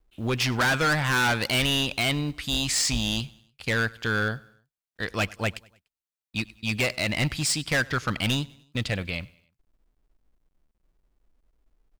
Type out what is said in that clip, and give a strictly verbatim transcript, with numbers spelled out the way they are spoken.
would you rather have any N P C character, or like like you you get an N P C character from any Nintendo game,